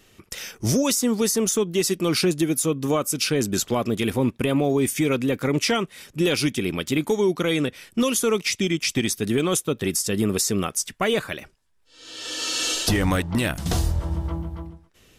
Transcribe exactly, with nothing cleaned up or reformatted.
восемь восемьсот десять ноль шесть девятьсот двадцать шесть, бесплатный телефон прямого эфира для крымчан, для жителей материковой Украины, ноль сорок четыре четыреста девяносто тридцать один восемнадцать. Поехали! Тема дня.